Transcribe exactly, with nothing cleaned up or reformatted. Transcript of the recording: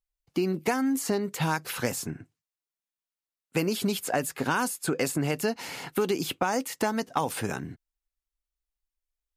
Den ganzen Tag fressen. Wenn ich nichts als Gras zu essen hätte, würde ich bald damit aufhören.